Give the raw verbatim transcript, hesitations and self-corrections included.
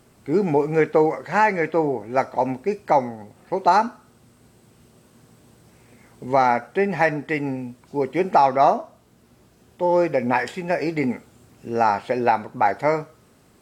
cứ mỗi người tù, hai người tù là có một cái còng số tám. Và trên hành trình của chuyến tàu đó, tôi đã nảy sinh ra ý định là sẽ làm một bài thơ